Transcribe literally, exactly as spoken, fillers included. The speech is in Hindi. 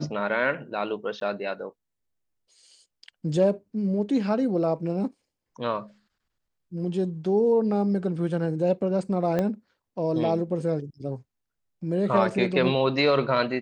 नारायण, लालू प्रसाद यादव। जय मोतिहारी बोला आपने ना? हाँ। मुझे दो नाम में कंफ्यूजन है, जयप्रकाश नारायण और हम्म लालू प्रसाद यादव। मेरे ख्याल हाँ, से ये क्योंकि दोनों मोदी और गांधी